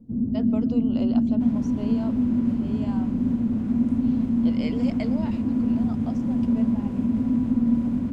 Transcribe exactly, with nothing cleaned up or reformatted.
بالذات برضه ال الأفلام المصرية اللي هي ال اللي هي اللي هو إحنا كلنا أصلًا كبرنا عليها.